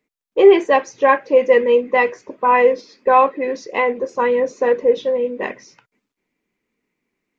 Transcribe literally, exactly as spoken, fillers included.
It is abstracted and indexed by Scopus and the Science Citation Index.